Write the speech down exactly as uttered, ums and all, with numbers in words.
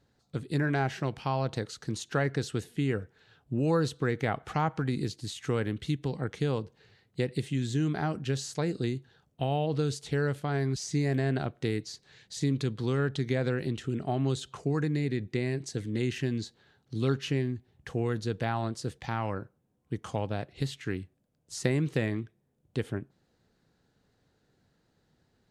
of international politics can strike us with fear. Wars break out, property is destroyed, and people are killed. Yet if you zoom out just slightly, all those terrifying C N N updates seem to blur together into an almost coordinated dance of nations lurching towards a balance of power. We call that history. Same thing, different.